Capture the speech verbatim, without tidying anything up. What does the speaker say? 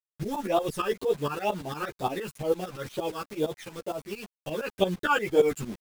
હું વ્યાવસાયિકો દ્વારા મારા કાર્યસ્થળમાં દર્શાવાતી અક્ષમતાથી હવે કંટાળી ગયો છું.